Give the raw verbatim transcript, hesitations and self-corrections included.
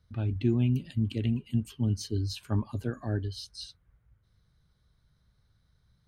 by doing and getting influences from other artists.